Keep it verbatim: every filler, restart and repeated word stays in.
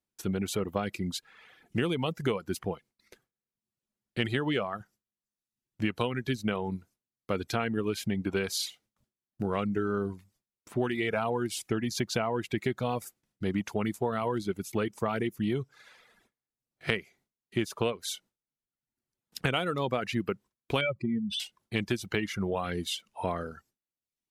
the Minnesota Vikings nearly a month ago at this point. And here we are. The opponent is known. By the time you're listening to this, we're under forty-eight hours, thirty-six hours to kick off, maybe twenty-four hours if it's late Friday for you. Hey, it's close. And I don't know about you, but playoff games, anticipation-wise, are